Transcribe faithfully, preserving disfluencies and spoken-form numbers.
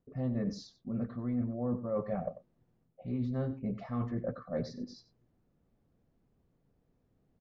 independence when the Korean War broke out, Haijin encountered a crisis.